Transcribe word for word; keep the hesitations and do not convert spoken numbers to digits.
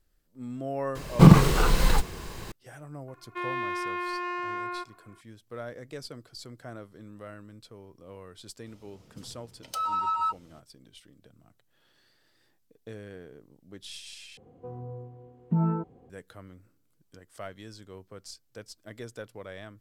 more of, yeah, I don't know what to call myself. I'm actually confused, but I, I guess I'm c- some kind of environmental or sustainable consultant in the performing arts industry in Denmark, uh, which that coming like five years ago, but that's I guess that's what I am.